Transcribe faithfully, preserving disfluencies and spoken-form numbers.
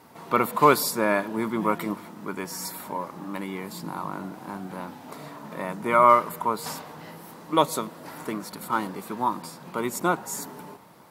But of course, uh, we've been working with this for many years now, and, and uh, uh, there are, of course, lots of things to find if you want, but it's not